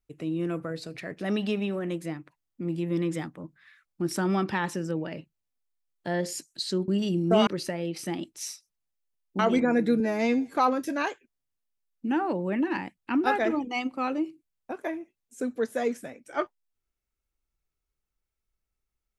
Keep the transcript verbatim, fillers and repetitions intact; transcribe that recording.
the universal church. Let me give you an example. Let me give you an example. When someone passes away, us, so we immediately save saints. We Are we going to do name calling tonight? No, we're not. I'm not okay. doing name calling. Okay. Super save saints. Okay.